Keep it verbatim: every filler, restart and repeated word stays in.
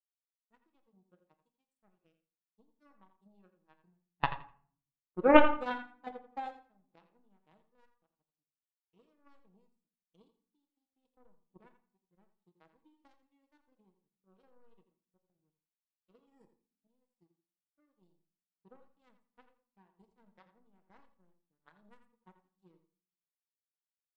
ブラジルアルバイトのジャムニア大統領たち エーエルアイ ニュース エイチティーティーピー コロンスラッシュスラッシュ ダブリューダブリューダブリュー ドット エーオーエル ドット コム エーユー ニュース ストーリー クロシアンスカルチャービジョンジャムニア大統領マイナスはちじゅう